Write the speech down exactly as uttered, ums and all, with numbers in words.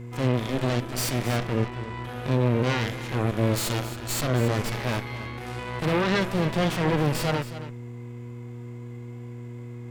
thing you'd like to see happen in your life or those uh, seven months ahead. You know, we're here at the Intentional Living Center.